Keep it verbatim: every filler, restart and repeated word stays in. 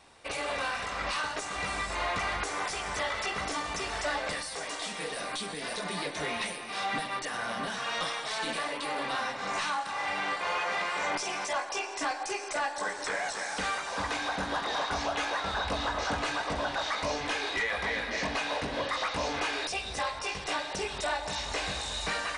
Keep it up, don't be afraid. Hey, Madonna, uh, you gotta get on my hop. Tick tock, tick tock, tick tock. Break that. Oh yeah, yeah, yeah. Tick tock, tick tock, tick tock.